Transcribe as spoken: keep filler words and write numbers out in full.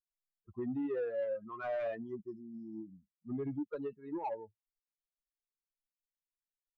quindi eh, non è niente di, non mi risulta niente di nuovo.